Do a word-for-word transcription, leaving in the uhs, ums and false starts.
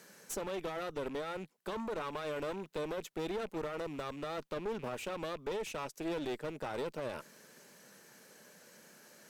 સમયગાળા દરમિયાન કંબ રામાયણમ તેમજ પેરિયા પુરાણમ નામના તમિલ ભાષામાં બે શાસ્ત્રીય લેખન કાર્ય થયા.